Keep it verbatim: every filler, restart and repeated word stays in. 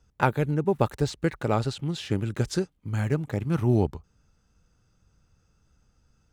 اگر نہٕ بہٕ وقتس پیٹھ کلاسس منٛز شٲمل گژھہٕ، میڈم کرِ مےٚ روب۔